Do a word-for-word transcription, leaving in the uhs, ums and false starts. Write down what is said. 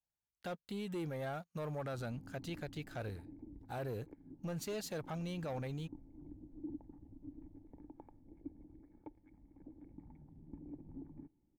ताप्ती दैमाया नर्मदाजों खाथि-खाथि खारो आरो मोनसे सेरफांनि गावनायनि